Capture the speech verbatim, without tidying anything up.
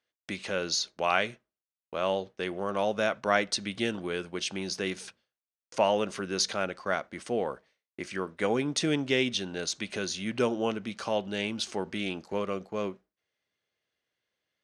Because why? Well, they weren't all that bright to begin with, which means they've fallen for this kind of crap before. If you're going to engage in this because you don't want to be called names for being quote unquote